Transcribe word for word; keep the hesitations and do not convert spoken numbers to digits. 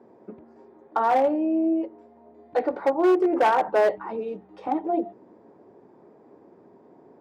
I I could probably do that, but I can't like